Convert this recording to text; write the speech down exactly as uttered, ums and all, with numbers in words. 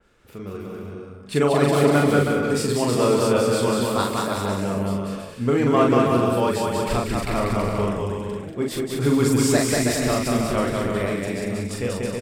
Familiar. Do you know what I remember? This is one of those, uh, this is one of those facts that everyone knows. Miriam Margolyes' voice was Captain Caramel Bunny, which, which, who was the sexiest cartoon character of the eighties until